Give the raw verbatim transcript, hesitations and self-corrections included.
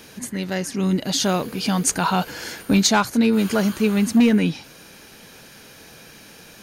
Ní bheith rún a seo go cheann scatha bhain seachtaí bhaint leithantí bhaint mianaí.